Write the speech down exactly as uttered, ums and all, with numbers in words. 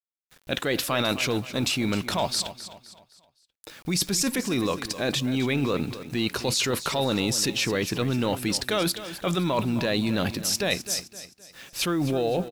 at great financial and human cost. We specifically looked at New England, the cluster of colonies situated on the northeast coast of the modern-day United States. Through war,